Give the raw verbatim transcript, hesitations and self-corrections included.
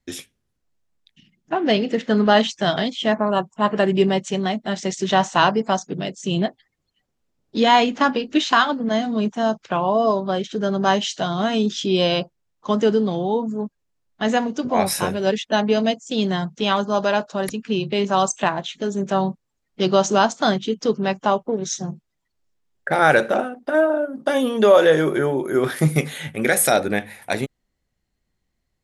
Tá bem, tô estudando bastante. A faculdade, faculdade de biomedicina, né? Não sei se tu já sabe, faço biomedicina. E aí tá bem puxado, né? Muita prova, estudando bastante, é conteúdo novo. Mas é muito bom, sabe? Eu Nossa, adoro estudar biomedicina. Tem aulas de laboratórios incríveis, aulas práticas, então eu gosto bastante. E tu, como é que tá o curso? cara, tá, tá, tá indo. Olha, eu, eu, eu... É engraçado, né? A